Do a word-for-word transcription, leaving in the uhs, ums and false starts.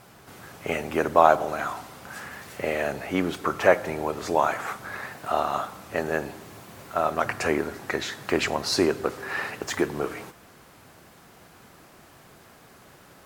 and get a Bible now. And he was protecting with his life. Uh, and then, uh, I'm not going to tell you in case, in case you want to see it, but it's a good movie.